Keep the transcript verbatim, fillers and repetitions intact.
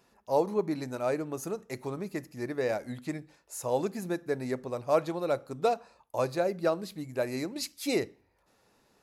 Avrupa Birliği'nden ayrılmasının ekonomik etkileri veya ülkenin sağlık hizmetlerine yapılan harcamalar hakkında acayip yanlış bilgiler yayılmış ki